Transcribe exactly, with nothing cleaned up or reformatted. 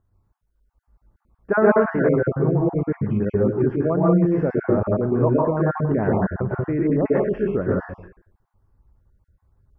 Darcy video is one year sober when lockdown began and feeling extra stressed.